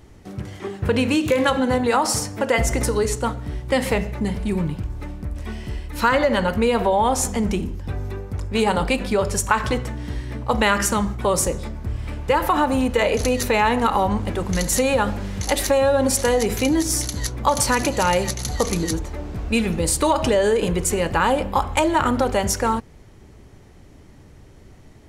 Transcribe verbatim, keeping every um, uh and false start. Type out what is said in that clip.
Fordi vi genåbner nemlig også for danske turister den femtende juni. Fejlen er nok mere vores end din. Vi har nok ikke gjort tilstrækkeligt opmærksom på os selv. Derfor har vi i dag bedt færinger om at dokumentere, at Færøerne stadig findes, og takke dig på billedet. Vi vil med stor glæde invitere dig og alle andre danskere